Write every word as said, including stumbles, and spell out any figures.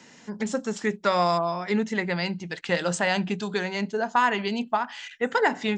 Mh, e sotto è scritto: "Inutile che menti perché lo sai anche tu che non hai niente da fare, vieni qua." E poi alla fin